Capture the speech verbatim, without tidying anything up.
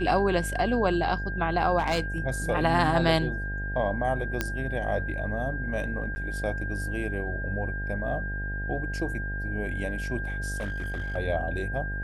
الأول أسأله ولا أخذ معلقة عادي؟ هسا انه معلقة أمان. معلقة، اه معلقة صغيرة عادي امان، بما انه انت لساتك صغيرة وامورك تمام، وبتشوفي يعني شو تحسنتي في الحياة عليها.